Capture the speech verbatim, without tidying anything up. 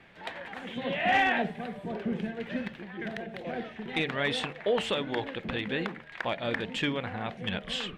Ian Rayson also walked the P B by over two and a half minutes.